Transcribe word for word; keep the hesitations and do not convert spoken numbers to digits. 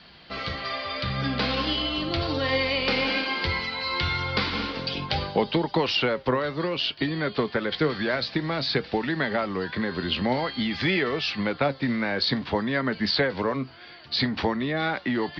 Ο Τούρκος πρόεδρος είναι το τελευταίο διάστημα σε πολύ μεγάλο εκνευρισμό, ιδίως μετά την συμφωνία με τη Σέβρον, συμφωνία η οποία